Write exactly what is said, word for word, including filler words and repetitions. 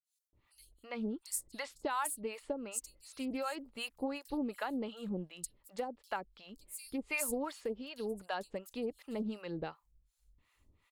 ਨਹੀਂ, ਡਿਸਚਾਰਜ ਦੇ ਸਮੇਂ ਸਟੀਰੌਇਡਜ਼ ਦੀ ਕੋਈ ਭੂਮਿਕਾ ਨਹੀਂ ਹੁੰਦੀ ਜਦ ਤੱਕ ਕਿ ਕਿਸੇ ਹੋਰ ਸਹੀ ਰੋਗ ਦਾ ਸੰਕੇਤ ਨਹੀਂ ਮਿਲਦਾ।